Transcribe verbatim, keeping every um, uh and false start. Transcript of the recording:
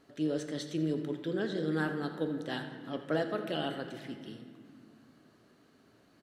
les que estimi oportunes i donar-ne compte al ple perquè la ratifiqui.